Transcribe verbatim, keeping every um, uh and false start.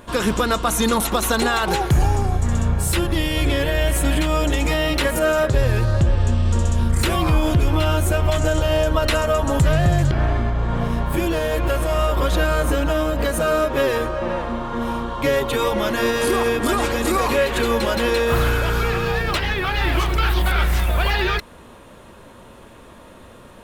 Carripa na paz e não se passa nada. Se o dinheiro é sujo, ninguém quer saber. Sonho de massa, volta ler, matar ou morrer. Violetas ou roxas, eu não quero saber. Get your money, money, nigga, get your money.